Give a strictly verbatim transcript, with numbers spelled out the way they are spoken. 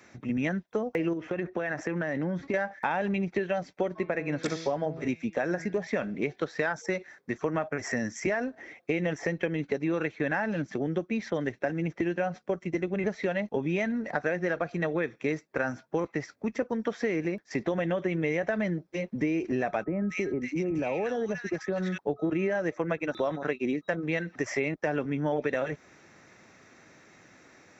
cumplimiento y los usuarios puedan hacer una denuncia al Ministerio de Transporte para que nosotros podamos verificar la situación. Y esto se hace de forma presencial en el Centro Administrativo Regional, en el segundo piso, donde está el Ministerio de Transporte y Telecomunicaciones, o bien a través de la página web que es transporte escucha punto c l, se tome nota inmediatamente de la patente, el día y la hora de la situación ocurrida, de forma que nos podamos requerir también antecedentes a los mismos operadores